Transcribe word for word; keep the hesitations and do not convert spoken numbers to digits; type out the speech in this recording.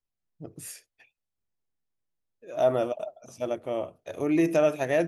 انا بقى اسالك، اه قول لي ثلاث حاجات